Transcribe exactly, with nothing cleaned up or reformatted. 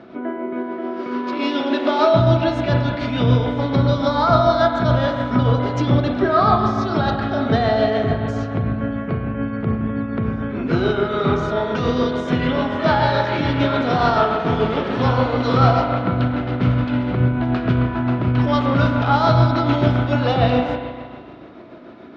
Tirons les bords jusqu'à Tokyo, fondant l'aurore à travers flot, tirons des plans sur la comète. Demain sans doute c'est l'enfer qui viendra pour nous prendre. Croisons le phare de mon soleil.